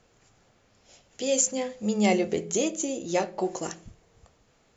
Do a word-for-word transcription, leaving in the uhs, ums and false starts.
песня меня любят дети я кукла